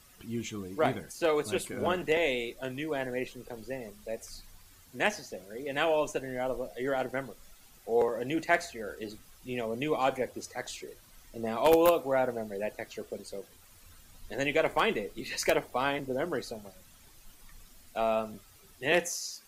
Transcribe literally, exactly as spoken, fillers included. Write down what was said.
usually right. either. So it's like, just uh, one day a new animation comes in that's necessary, and now all of a sudden you're out of you're out of memory, or a new texture is you know a new object is textured, and now oh look we're out of memory, that texture put us over, and then you got to find it. You just got to find the memory somewhere. Um, and it's